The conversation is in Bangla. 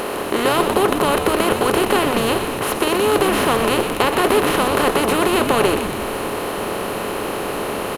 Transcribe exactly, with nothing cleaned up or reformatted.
লকউড কর্তনের অধিকার নিয়ে স্পেনীয়দের সঙ্গে একাধিক সংঘাতে জড়িয়ে পড়ে।